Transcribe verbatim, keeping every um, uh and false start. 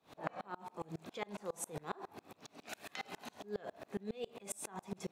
a powerful and gentle simmer. Look, the meat is starting to